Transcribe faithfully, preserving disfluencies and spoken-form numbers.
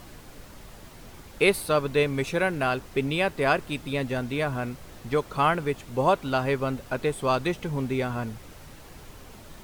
ਇਸ ਸਭ ਦੇ ਮਿਸ਼ਰਣ ਨਾਲ ਪਿੰਨੀਆਂ ਤਿਆਰ ਕੀਤੀਆਂ ਜਾਂਦੀਆਂ ਹਨ ਜੋ ਖਾਣ ਵਿੱਚ ਬਹੁਤ ਲਾਹੇਵੰਦ ਅਤੇ ਸਵਾਦਿਸ਼ਟ ਹੁੰਦੀਆਂ ਹਨ।